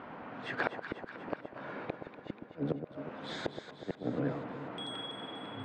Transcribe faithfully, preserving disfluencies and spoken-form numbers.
去看去看去看去看去看，现在我怎么受不了？